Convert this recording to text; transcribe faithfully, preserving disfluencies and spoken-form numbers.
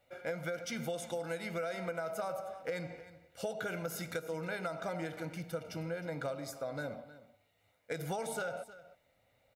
են վերջի ոսկորների վրայի մնացած են փոքր մսի կտորներն անգամ երկնքի թռչուններն են գալիս տանը։ Այդ որսը